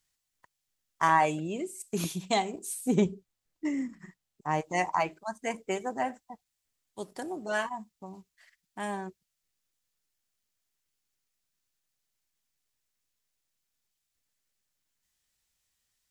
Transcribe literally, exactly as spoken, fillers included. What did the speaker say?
Aí sim, aí sim. Aí, de- aí com certeza deve estar botando barco. Ah,